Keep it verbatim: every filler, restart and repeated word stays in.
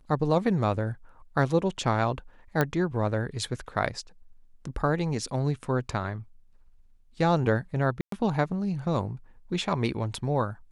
Our beloved mother, our little child, our dear brother is with Christ. The parting is only for a time. Yonder, in our beautiful heavenly home, we shall meet once more.